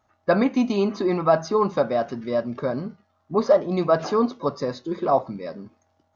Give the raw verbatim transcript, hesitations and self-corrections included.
Damit Ideen zu Innovationen verwertet werden können, muss ein Innovationsprozess durchlaufen werden.